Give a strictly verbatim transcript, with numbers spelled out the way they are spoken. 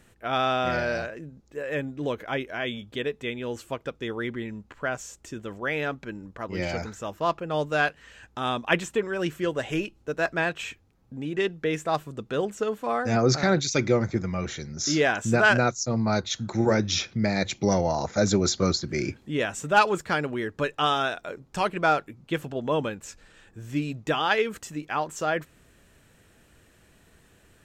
Uh, yeah. And look, I, I get it. Daniels fucked up the Arabian press to the ramp and probably yeah. shook himself up and all that. Um, I just didn't really feel the hate that that match needed based off of the build so far. Yeah, it was kind uh, of just like going through the motions. Yeah, so not, that, not so much grudge match blow off as it was supposed to be. Yeah, so that was kind of weird. But uh, talking about gifable moments, the dive to the outside